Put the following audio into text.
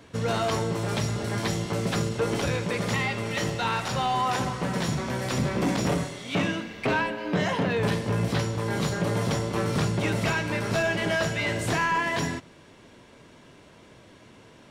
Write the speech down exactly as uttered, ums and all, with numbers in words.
The perfect actress by far. You got me hurt. You got me burning up inside.